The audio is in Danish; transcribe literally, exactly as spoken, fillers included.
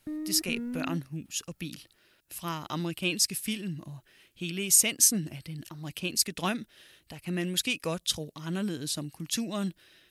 Det skab børn, hus og bil. Fra amerikanske film og hele essensen af den amerikanske drøm, der kan man måske godt tro anderledes om kulturen,